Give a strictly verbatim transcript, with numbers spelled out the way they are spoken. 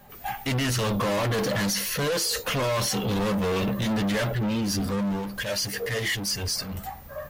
It is regarded as first-class level in the Japanese level classification system.